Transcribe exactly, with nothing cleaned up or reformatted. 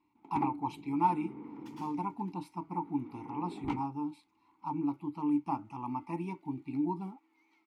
En el qüestionari caldrà contestar preguntes relacionades amb la totalitat de la matèria continguda